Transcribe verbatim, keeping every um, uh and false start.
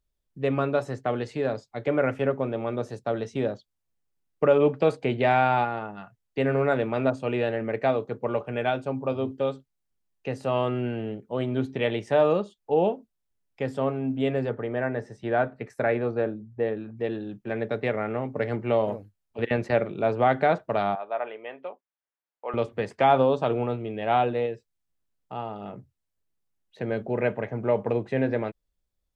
demandas establecidas. ¿A qué me refiero con demandas establecidas? Productos que ya tienen una demanda sólida en el mercado, que por lo general son productos que son o industrializados o que son bienes de primera necesidad extraídos del, del, del planeta Tierra, ¿no? Por ejemplo, podrían ser las vacas para dar alimento, o los pescados, algunos minerales. Uh, se me ocurre, por ejemplo, producciones de